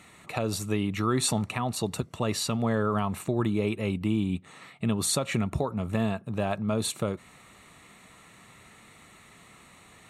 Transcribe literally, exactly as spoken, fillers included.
because the Jerusalem Council took place somewhere around forty-eight A D, and it was such an important event that most folks